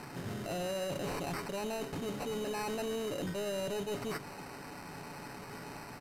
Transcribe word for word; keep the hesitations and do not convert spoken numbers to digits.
እስቲ አስትሮኖት ምናምን በሮቦቲክስ